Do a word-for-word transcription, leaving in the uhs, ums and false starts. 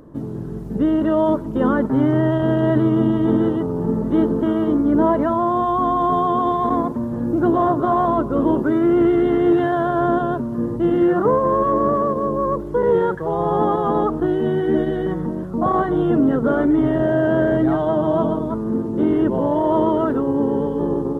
Веревки одели весенний наряд, глаза голубые и русые косы, они мне заменят и болю,